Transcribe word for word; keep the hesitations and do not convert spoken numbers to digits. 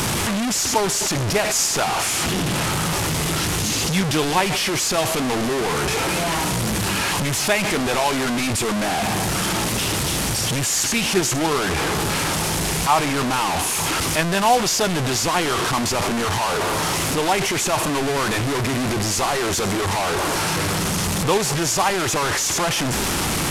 You're supposed to get stuff. You delight yourself in the Lord. You thank him that all your needs are met. You speak his word out of your mouth. And then all of a sudden a desire comes up in your heart. Delight yourself in the Lord and he'll give you the desires of your heart. Those desires are expressions